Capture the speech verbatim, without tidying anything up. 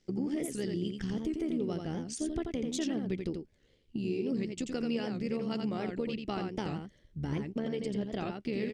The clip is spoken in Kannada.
ಮಗು ಹೆಸರಲ್ಲಿ ಖಾತೆ ತೆರೆಯುವಾಗ ಸ್ವಲ್ಪ ಟೆನ್ಷನ್ ಆಗ್ಬಿಟ್ಟು, ಏನು ಹೆಚ್ಚು ಕಮ್ಮಿ ಆಗ್ದಿರೋ ಹಾಗೆ ಮಾಡ್ಕೊಡಿಪ್ಪ ಅಂತ ಬ್ಯಾಂಕ್ ಮ್ಯಾನೇಜರ್ ಹತ್ರ ಕೇಳ್